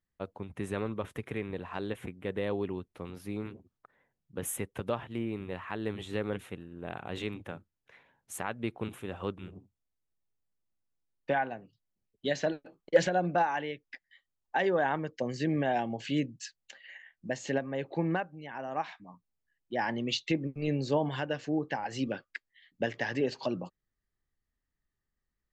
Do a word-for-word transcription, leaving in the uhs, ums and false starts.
كنت زمان بفتكر ان الحل في الجداول والتنظيم، بس اتضح لي ان الحل مش دايما في الاجندة، ساعات بيكون في الحضن. فعلا. يا سلام يا سلام بقى عليك. ايوه يا عم، التنظيم مفيد، بس لما يكون مبني على رحمة. يعني مش تبني نظام هدفه تعذيبك، بل تهدئة قلبك.